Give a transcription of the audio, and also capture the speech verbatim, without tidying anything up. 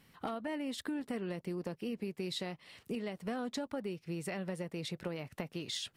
A bel- és külterületi utak építése, illetve a csapadékvíz elvezetési projektek is.